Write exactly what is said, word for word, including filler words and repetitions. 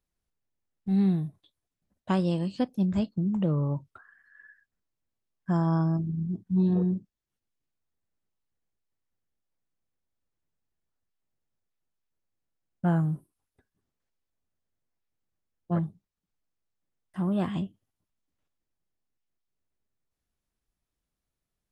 Ừ, ba về cái khích em thấy cũng được. Ờ, ừ, vâng, vâng, thấu giải.